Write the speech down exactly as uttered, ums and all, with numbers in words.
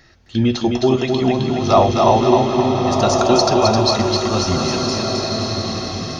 Die Metropolregion São Paulo ist das größte Ballungsgebiet Brasiliens.